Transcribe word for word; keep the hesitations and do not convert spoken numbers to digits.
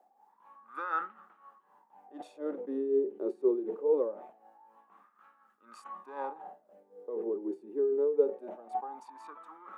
then it should be a solid color instead of what we see here. Note that the transparency is set to